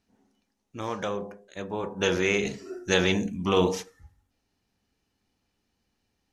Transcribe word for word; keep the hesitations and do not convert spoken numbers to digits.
No doubt about the way the wind blows.